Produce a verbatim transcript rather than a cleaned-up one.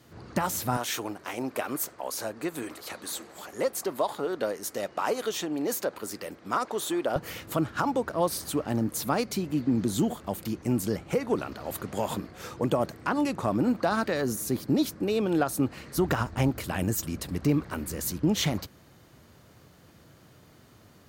Das war schon ein ganz außergewöhnlicher Besuch. Letzte Woche, da ist der bayerische Ministerpräsident Markus Söder von Hamburg aus zu einem zweitägigen Besuch auf die Insel Helgoland aufgebrochen. Und dort angekommen, da hat er es sich nicht nehmen lassen, sogar ein kleines Lied mit dem ansässigen Shanty